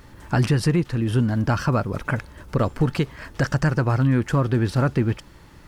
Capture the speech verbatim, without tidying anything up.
الجزیره تلویزیون نن دا خبر ورکړ. په راپور کې د قطر د بهرنیو چارو د وزارت د